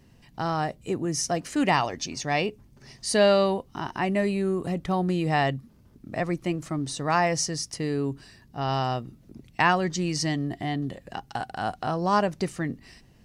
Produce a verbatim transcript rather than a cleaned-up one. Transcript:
uh, it was like food allergies, right? So uh, I know you had told me you had everything from psoriasis to uh, allergies and, and a, a, a lot of different